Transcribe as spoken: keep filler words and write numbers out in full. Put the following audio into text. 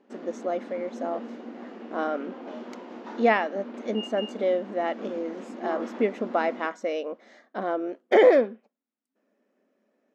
of this life for yourself. Um, yeah, that's insensitive. That is um, spiritual bypassing. Um,